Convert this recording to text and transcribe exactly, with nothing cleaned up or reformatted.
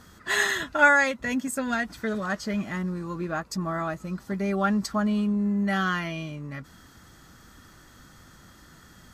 All right, thank you so much for watching, and we will be back tomorrow, I think, for day one twenty-nine.